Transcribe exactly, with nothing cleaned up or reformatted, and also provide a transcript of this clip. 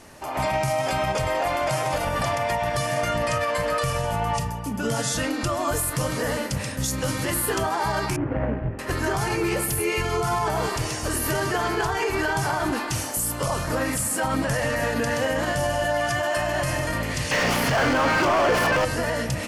Blažen Gospode, što te slavim, daj mi sila za da najdam spokoj za mene. Stano Gospode,